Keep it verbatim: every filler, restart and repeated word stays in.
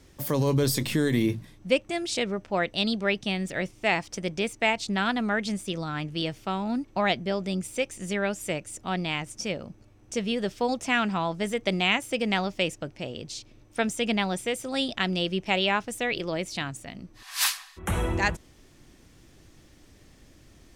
for a little bit of security. Victims should report any break-ins or theft to the dispatch non-emergency line via phone or at Building six oh six on N A S two. To view the full town hall, visit the N A S Sigonella Facebook page. From Sigonella, Sicily, I'm Navy Petty Officer Eloise Johnson. That's